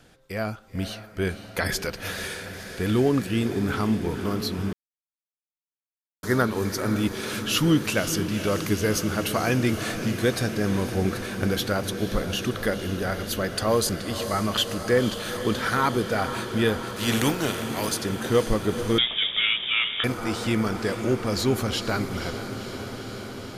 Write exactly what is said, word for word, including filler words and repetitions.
Er mich begeistert. Der Lohengrin in Hamburg neunzehnhundert erinnern uns an die Schulklasse, die dort gesessen hat, vor allen Dingen die Götterdämmerung an der Staatsoper in Stuttgart im Jahre zweitausend. Ich war noch Student und habe da mir die Lunge aus dem Körper gebrüllt. Endlich jemand, der Oper so verstanden hat.